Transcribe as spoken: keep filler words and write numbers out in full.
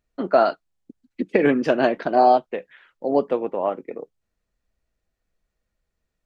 なんか、出てるんじゃないかなって思ったことはあるけど。